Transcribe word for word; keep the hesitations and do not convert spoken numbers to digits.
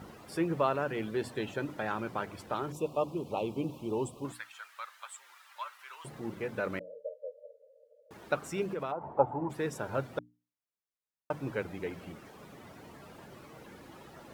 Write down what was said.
سنگھوالا railway station قیام پاکستان سے قبل رائیونڈ فیروزپور سیکشن پر قصور اور فیروزپور کے درمیان تقسیم کے بعد قصور سے سرحد ختم کر دی گئی تھی۔